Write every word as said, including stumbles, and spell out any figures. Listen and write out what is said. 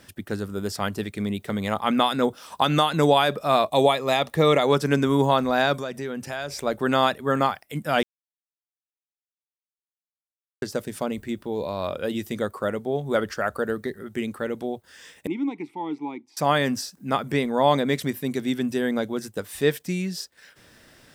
because of the, the scientific community coming in. I'm not no I'm not in a white uh, a white lab coat. I wasn't in the Wuhan lab like doing tests. Like we're not we're not like. There's definitely funny people uh, that you think are credible, who have a track record of being credible. And even like as far as like science not being wrong, it makes me think of even during like, was it the fifties?